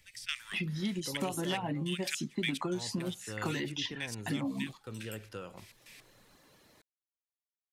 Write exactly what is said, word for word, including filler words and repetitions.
étudié l'histoire de l'art à l'université de Goldsmiths College à Londres. Comme directeur.